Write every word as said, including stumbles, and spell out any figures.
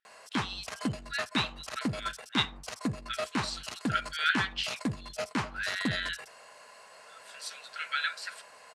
que não é bem do trabalho, né? A função do trabalho é tipo, é... a função do trabalho é você